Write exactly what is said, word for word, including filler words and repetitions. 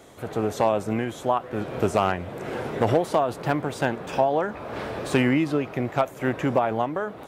To the saw is the new slot de design. The hole saw is ten percent taller, so you easily can cut through two by lumber.